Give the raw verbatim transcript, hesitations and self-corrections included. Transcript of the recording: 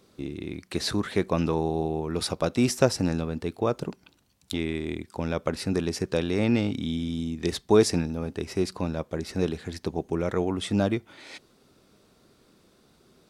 eh, que surge cuando los zapatistas en el noventa y cuatro, eh, con la aparición del E Z L N y después en el noventa y seis con la aparición del Ejército Popular Revolucionario,